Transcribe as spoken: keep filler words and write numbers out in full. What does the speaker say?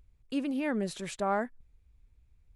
Even here, Mister Starr.